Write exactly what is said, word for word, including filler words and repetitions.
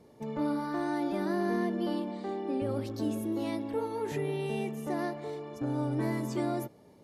Полями легкий снег кружится, словно звезд.